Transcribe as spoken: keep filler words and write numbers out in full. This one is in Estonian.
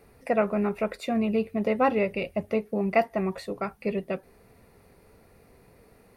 Keskerakonna fraktsiooni liikmed ei varjagi, et tegu on kättemaksuga, kirjutab